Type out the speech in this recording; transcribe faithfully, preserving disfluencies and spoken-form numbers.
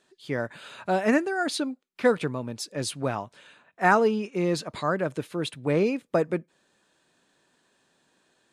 here. Uh, and then there are some character moments as well. Allie is a part of the first wave, but but